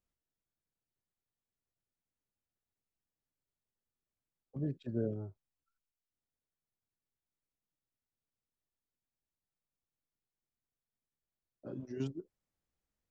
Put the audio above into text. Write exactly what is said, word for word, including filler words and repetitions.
Tabii ki de. Yani yüzde